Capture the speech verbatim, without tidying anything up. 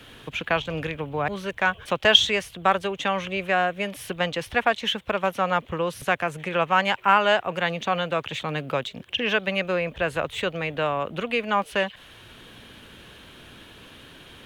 bo przy każdym grillu była muzyka, co też jest bardzo uciążliwe, więc będzie strefa ciszy wprowadzona plus zakaz grillowania, ale ograniczony do określonych godzin. Czyli żeby nie były imprezy od siódmej do drugiej w nocy,